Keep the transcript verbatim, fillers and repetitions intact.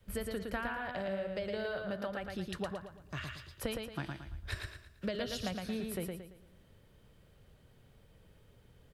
disait tout le temps, euh, ben là, mettons, maquille-toi. Ah, tu sais, ouais, ouais. Ben là, je suis maquillée, tu sais.